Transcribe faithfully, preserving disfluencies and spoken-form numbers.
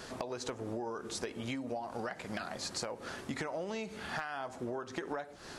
a list of words that you want recognized. So you can only have words get rec-